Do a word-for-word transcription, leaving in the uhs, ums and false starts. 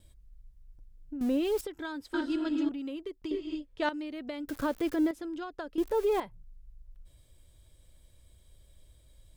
में इस ट्रांसफर गी मंजूरी नेईं दित्ती। क्या मेरे बैंक खाते कन्नै समझौता कीता गेआ ऐ?